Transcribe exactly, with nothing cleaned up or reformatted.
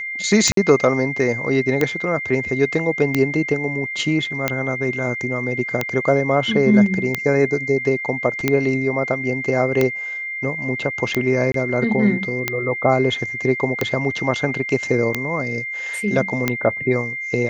Sí, sí, totalmente. Oye, tiene que ser toda una experiencia. Yo tengo pendiente y tengo muchísimas ganas de ir a Latinoamérica. Creo que además eh, la Ujú, experiencia de, de- de compartir el idioma también te abre, ¿no? Muchas posibilidades de hablar con ujú, todos los locales, etcétera, y como que sea mucho más enriquecedor, ¿no? Eh, la sí. comunicación. Eh,